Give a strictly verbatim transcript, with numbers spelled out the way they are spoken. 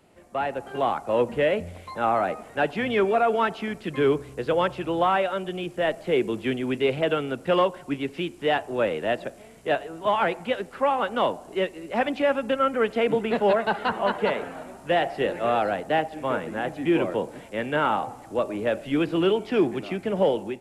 By the clock, okay? All right. Now, Junior, what I want you to do is I want you to lie underneath that table, Junior, with your head on the pillow, with your feet that way. That's right. Yeah, all right, get, crawl it. No, haven't you ever been under a table before? Okay, that's it. All right, that's fine. That's beautiful. And now, what we have for you is a little tube, which you can hold with